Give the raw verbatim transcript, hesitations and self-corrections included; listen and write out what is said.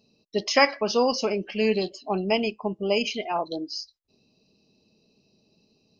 The track was also included on many compilation albums.